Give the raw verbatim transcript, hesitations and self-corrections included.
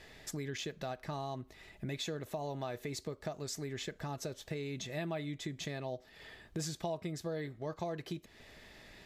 leadership dot com, and make sure to follow my Facebook Cutlass Leadership Concepts page and my YouTube channel. This is Paul Kingsbury. Work hard to keep